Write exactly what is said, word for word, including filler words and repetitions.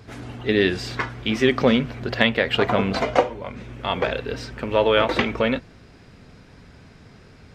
It is easy to clean. The tank actually comes, oh, I'm, I'm bad at this. Comes all the way off so you can clean it.